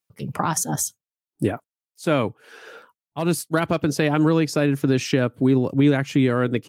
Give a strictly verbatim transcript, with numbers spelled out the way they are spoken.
booking process. Yeah. So I'll just wrap up and say I'm really excited for this ship. We we actually are in the